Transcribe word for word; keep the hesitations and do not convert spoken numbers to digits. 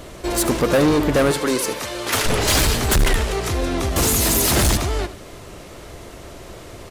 इसको पता ही नहीं है कि डैमेज पड़ी इसे।